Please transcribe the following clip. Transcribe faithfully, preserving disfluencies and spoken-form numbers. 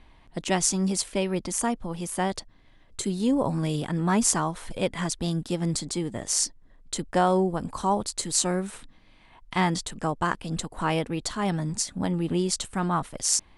Addressing his favorite disciple, he said, "To you only and myself it has been given to do this, to go when called to serve, and to go back into quiet retirement when released from office."